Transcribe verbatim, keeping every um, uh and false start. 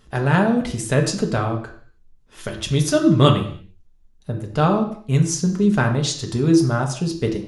Aloud he said to the dog, "Fetch me some money," and the dog instantly vanished to do his master's bidding.